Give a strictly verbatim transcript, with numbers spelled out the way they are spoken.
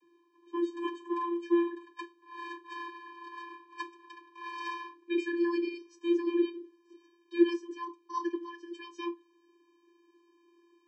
Suspects were on the track. Make sure the L E D stays illuminated. Do this until all the components of the train stop.